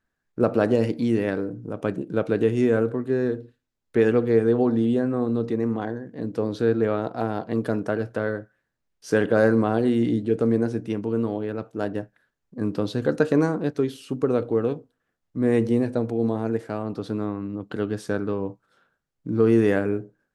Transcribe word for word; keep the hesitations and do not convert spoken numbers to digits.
La playa es ideal, la, pa- la playa es ideal porque Pedro, que es de Bolivia, no, no tiene mar, entonces le va a encantar estar cerca del mar y, y yo también hace tiempo que no voy a la playa. Entonces Cartagena estoy súper de acuerdo. Medellín está un poco más alejado, entonces no, no creo que sea lo, lo ideal.